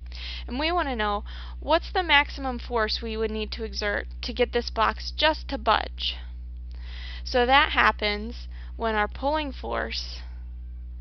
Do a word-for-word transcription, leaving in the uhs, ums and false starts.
And we want to know, what's the maximum force we would need to exert to get this box just to budge? So that happens when our pulling force